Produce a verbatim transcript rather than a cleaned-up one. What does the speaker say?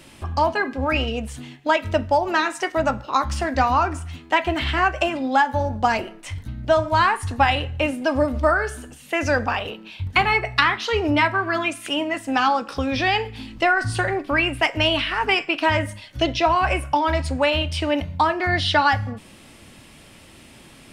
Other breeds, like the Bull Mastiff or the Boxer dogs, that can have a level bite. The last bite is the reverse scissor bite, and I've actually never really seen this malocclusion. There are certain breeds that may have it because the jaw is on its way to an undershot